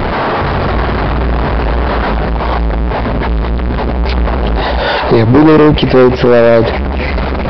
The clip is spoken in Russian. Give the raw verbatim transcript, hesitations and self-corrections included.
Я буду руки твои целовать.